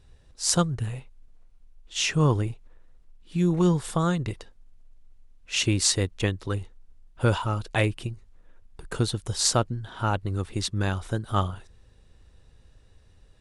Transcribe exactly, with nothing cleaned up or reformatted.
"Someday, surely, you will find it," she said gently, her heart aching because of the sudden hardening of his mouth and eyes.